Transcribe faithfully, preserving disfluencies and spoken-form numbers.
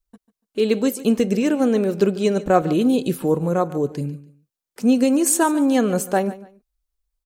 или быть интегрированными в другие направления и формы работы. Книга, несомненно, станет